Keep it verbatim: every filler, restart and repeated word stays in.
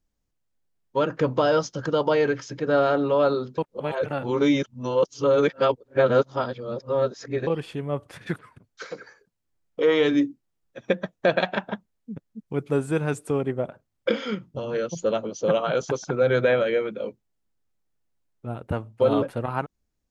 واركب بقى يا اسطى كده بايركس كده اللي هو ال- غيرها. وريط نوصل كده ادفع شويه بس كده. بورش ما بتشوف. هي دي. وتنزلها ستوري بقى. اه يا اسطى، لا بصراحه يا اسطى السيناريو ده يبقى جامد قوي. لا طب آه، ولا. بصراحة